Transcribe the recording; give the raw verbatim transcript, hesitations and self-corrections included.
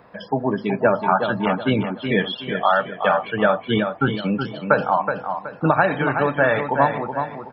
初步的这个调查事件并不确实，而表示要进自行处分啊。那么还有就是说，在国防部